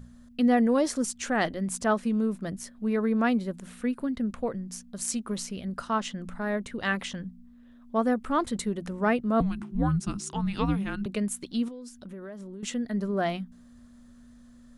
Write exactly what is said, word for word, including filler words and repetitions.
In their noiseless tread and stealthy movements, we are reminded of the frequent importance of secrecy and caution prior to action, while their promptitude at the right moment warns us, on the other hand, against the evils of irresolution and delay.